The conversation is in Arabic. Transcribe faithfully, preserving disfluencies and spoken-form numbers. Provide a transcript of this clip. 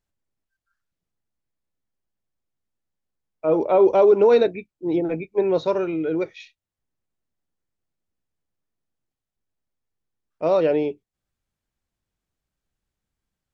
او او او ان هو ينجيك ينجيك من مسار ال- الوحش. اه يعني